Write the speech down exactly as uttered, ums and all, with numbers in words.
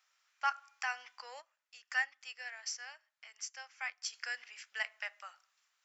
Pak Thong Ko, Ikan Tiga Rasa, and Stir Fried Chicken with Black Pepper.